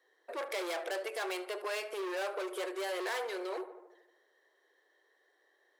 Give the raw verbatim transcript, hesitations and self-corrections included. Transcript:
porque allá prácticamente puede que llueva cualquier día del año, ¿no?